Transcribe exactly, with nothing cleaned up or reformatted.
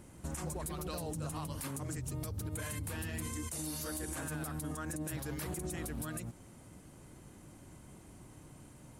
I'm walking my dog, the holler. I'ma hit you up with the bang bang. You fools recognize and lock me running things and make you change the running.